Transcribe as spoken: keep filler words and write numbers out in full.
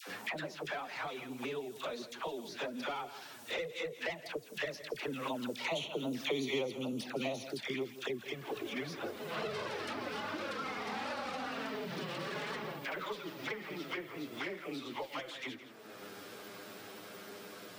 and it's about how you wield those tools, and uh, it, it, that, that's dependent on the passion, enthusiasm and tenacity of the people that use it. And of course it's weapons, weapons, weapons is what makes his